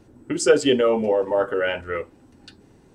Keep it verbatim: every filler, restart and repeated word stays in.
Who says you know more, Mark or Andrew?